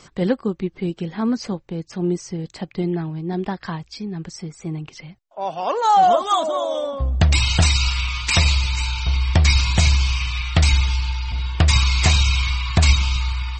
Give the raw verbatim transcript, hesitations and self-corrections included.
Belogo Bipigil Hamasope, Tomisu, Tabdun Nawe, Namdakachi, number six in Angre. Oh, hello!